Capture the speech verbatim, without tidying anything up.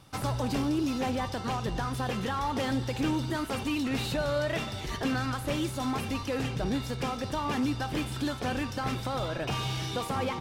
Och jag är lilla hjärtat har det dansar bra. Det är inte klokt den så still du kör. Men vad sägs om att sticka utomhuset, taget ta en nypa frisk luft där utanför. Då sa jag